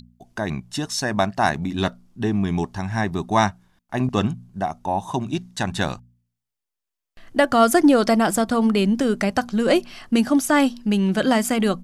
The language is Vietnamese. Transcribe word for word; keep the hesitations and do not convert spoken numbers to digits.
cảnh chiếc xe bán tải bị lật đêm mười một tháng hai vừa qua, anh Tuấn đã có không ít trăn trở. Đã có rất nhiều tai nạn giao thông đến từ cái tặc lưỡi, mình không say, mình vẫn lái xe được.